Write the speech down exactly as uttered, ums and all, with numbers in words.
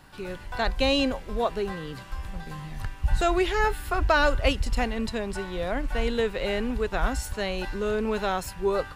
that gain what they need from being here. So we have about eight to ten interns a year. They live in with us, they learn with us, work